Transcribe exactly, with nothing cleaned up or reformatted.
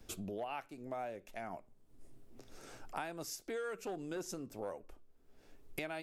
blocking my account. I am a spiritual misanthrope, and I